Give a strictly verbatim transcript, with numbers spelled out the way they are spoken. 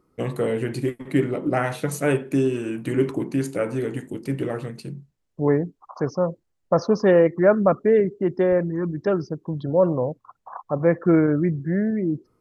Donc, euh, je dirais que la, la chance a été de l'autre côté, c'est-à-dire du côté de l'Argentine. Oui, c'est ça. Parce que c'est Kylian Mbappé qui était meilleur buteur de cette Coupe du Monde, non? Avec euh, huit buts